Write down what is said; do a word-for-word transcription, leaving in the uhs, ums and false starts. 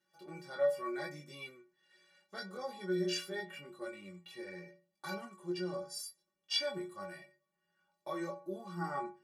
اون طرف رو ندیدیم و گاهی بهش فکر میکنیم که الان کجاست؟ چه میکنه؟ آیا او هم